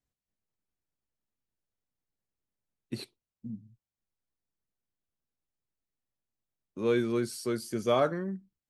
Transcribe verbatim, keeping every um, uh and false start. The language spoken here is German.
Ich, soll, soll ich, soll ich dir sagen?